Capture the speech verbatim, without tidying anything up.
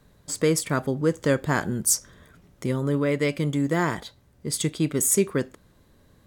space travel with their patents. The only way they can do that is to keep it secret.